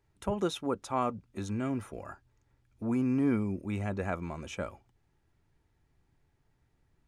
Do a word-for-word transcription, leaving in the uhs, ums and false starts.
told us what Todd is known for. We knew we had to have him on the show.